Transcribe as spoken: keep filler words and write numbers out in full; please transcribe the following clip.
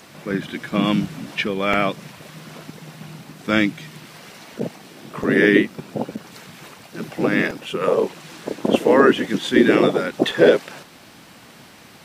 place to come, chill out, think, create, and plan. So as far as you can see down at that tip,